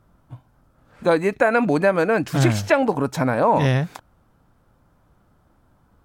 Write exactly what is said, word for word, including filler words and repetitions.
그러니까 일단은 뭐냐면은 주식시장도 네. 그렇잖아요. 네.